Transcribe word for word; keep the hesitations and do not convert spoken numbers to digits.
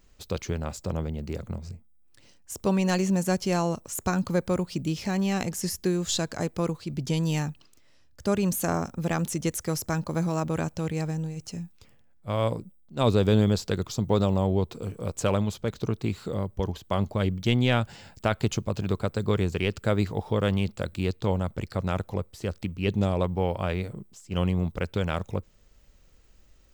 postačuje na stanovenie diagnózy. Spomínali sme zatiaľ spánkové poruchy dýchania, existujú však aj poruchy bdenia. Ktorým sa v rámci detského spánkového laboratória venujete? Uh, naozaj venujeme sa, tak ako som povedal na úvod, celému spektru tých poruch spánku aj bdenia. Také, čo patrí do kategórie zriedkavých ochorení, tak je to napríklad narkolepsia typ jeden, alebo aj synonymum preto je narkolepsia